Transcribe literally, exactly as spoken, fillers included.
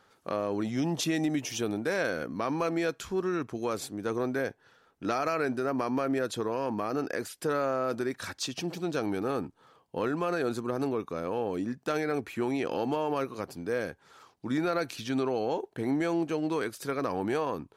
어, 우리 윤지혜님이 주셨는데 맘마미아 이를 보고 왔습니다. 그런데 라라랜드나 맘마미아처럼 많은 엑스트라들이 같이 춤추는 장면은 얼마나 연습을 하는 걸까요? 일당이랑 비용이 어마어마할 것 같은데 우리나라 기준으로 백 명 정도 엑스트라가 나오면